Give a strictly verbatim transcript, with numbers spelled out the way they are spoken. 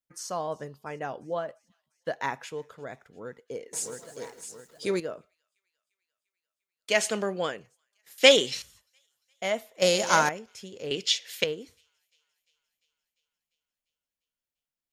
solve and find out what the actual correct word is. Word is. Here we go. Guess number one, faith. F A I T H, faith.